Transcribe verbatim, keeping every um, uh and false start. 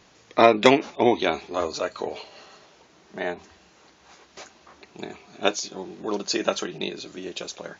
Uh, don't, oh yeah, that was that cool. Man. Yeah, that's, well, let's see, that's what you need is a V H S player.